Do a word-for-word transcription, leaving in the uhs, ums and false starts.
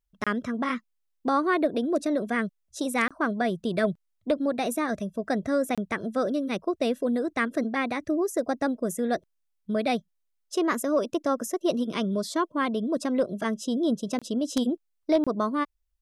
tám tháng ba, bó hoa được đính một trăm lượng vàng, trị giá khoảng bảy tỷ đồng, được một đại gia ở thành phố Cần Thơ dành tặng vợ nhân ngày Quốc tế Phụ nữ tám phần ba đã thu hút sự quan tâm của dư luận. Mới đây, trên mạng xã hội TikTok xuất hiện hình ảnh một shop hoa đính một trăm lượng vàng chín nghìn chín trăm chín mươi chín lên một bó hoa.